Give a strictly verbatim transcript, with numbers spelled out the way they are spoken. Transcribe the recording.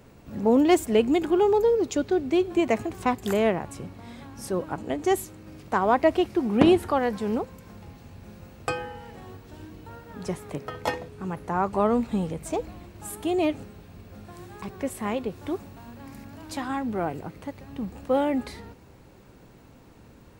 Boneless leg মিটগুলোর মধ্যে কিন্তু চতুর্দিক দিয়ে দেখেন ফ্যাট লেয়ার আছে। সো আপনার জাস্ট তাওয়াটাকে একটু গ্রিজ করার জন্য জাস্ট আমার তাওয়া গরম হয়ে গেছে। স্কিনের একটা সাইড একটু চার ব্রয়েল অর্থাৎ একটু বার্ন্ড